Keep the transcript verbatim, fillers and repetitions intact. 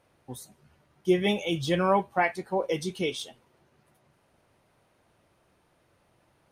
giving a general practical education.